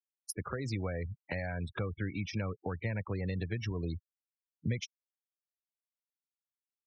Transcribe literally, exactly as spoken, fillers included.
the crazy way and go through each note organically and individually, make